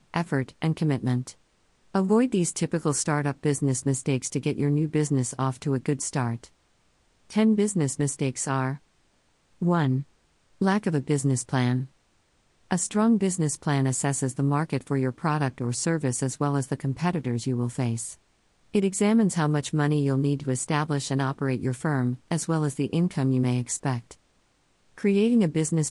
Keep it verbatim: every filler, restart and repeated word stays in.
effort, and commitment. Avoid these typical startup business mistakes to get your new business off to a good start. ten business mistakes are: one. Lack of a business plan. A strong business plan assesses the market for your product or service as well as the competitors you will face. It examines how much money you'll need to establish and operate your firm, as well as the income you may expect. Creating a business